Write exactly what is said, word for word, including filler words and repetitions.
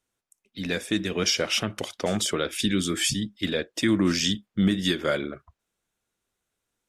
Il a fait des recherches importantes sur la philosophie et la théologie médiévales.